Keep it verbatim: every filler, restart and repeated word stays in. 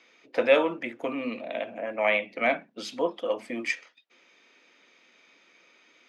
التداول بيكون آآ نوعين تمام، spot أو future.